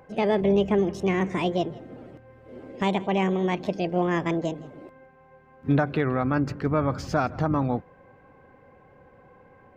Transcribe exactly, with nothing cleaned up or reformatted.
Kita ba beli kamu cina kaigen. Hai dak pada amang market le bonga kan gen. Ndak ke raman cekeba baksa tamangok.